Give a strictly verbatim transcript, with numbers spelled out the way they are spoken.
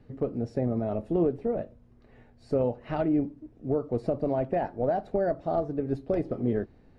You're putting the same amount of fluid through it. So how do you work with something like that? Well, that's where a positive displacement meter